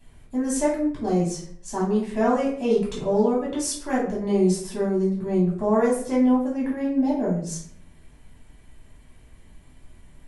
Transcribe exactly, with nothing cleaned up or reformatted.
In the second place, Sammy fairly ached all over to spread the news through the green forest and over the green meadows.